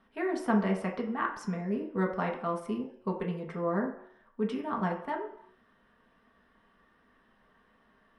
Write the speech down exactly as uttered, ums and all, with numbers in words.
"Here are some dissected maps, Mary," replied Elsie, opening a drawer. "Would you not like them?"